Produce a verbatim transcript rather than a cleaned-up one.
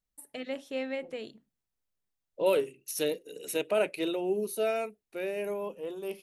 L G B T I. Hoy, sé, sé para qué lo usan, pero L